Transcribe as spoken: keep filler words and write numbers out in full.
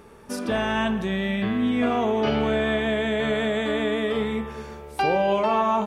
Stand in your way, for our